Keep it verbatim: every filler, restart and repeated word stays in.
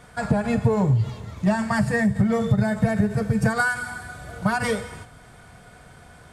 Dan ibu yang masih belum berada di tepi jalan, mari